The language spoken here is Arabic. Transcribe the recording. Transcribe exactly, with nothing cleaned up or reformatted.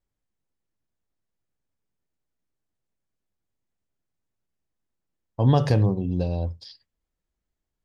هما كانوا ال-